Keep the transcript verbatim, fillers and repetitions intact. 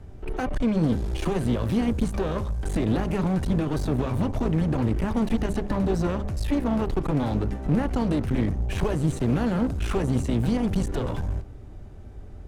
Après Mini, choisir V I P Store, c'est la garantie de recevoir vos produits dans les quarante-huit à soixante-douze heures suivant votre commande. N'attendez plus, choisissez malin, choisissez V I P Store.